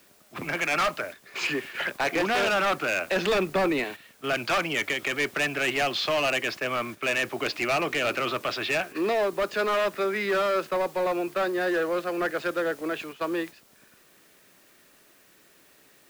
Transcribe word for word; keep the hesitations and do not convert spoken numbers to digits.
Una granota? Sí. Aquesta una granota? És l'Antònia. L'Antònia, que, que ve prendre ja el sol ara que estem en plena època estival, o què? La treus a passejar? No, vaig anar l'altre dia, estava per la muntanya, i llavors a una caseta que coneixo uns amics.